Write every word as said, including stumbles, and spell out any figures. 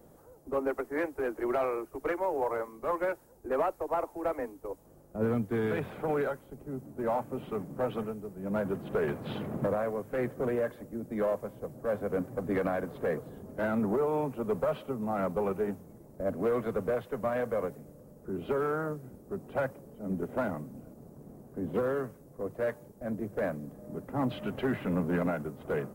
donde el presidente del Tribunal Supremo, Warren Burger, le va a tomar juramento. Adelante. Faithfully execute the office of President of the United States. That I will faithfully execute the office of President of the United States. And will, to the best of my ability. And will, to the best of my ability. Preserve, protect, and defend. Preserve, protect, and defend. The Constitution of the United States.